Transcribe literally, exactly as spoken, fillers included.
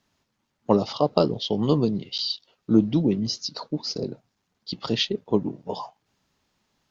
On la frappa dans son aumônier, le doux et mystique Roussel, qui prêchait au Louvre.